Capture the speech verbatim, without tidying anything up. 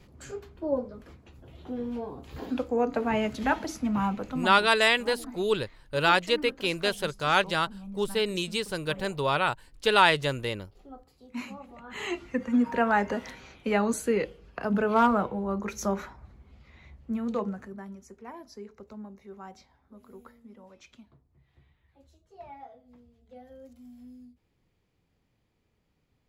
Так вот, давай я тебя поснимаю, потом... नागालैंड दे स्कूल राज्य ते केंद्र सरकार जां कुसै निजी संगठन द्वारा चलाए जंदे न। Это не трава, это я усы обрывала у огурцов. Неудобно, когда они цепляются, их потом обвивать вокруг веревочки.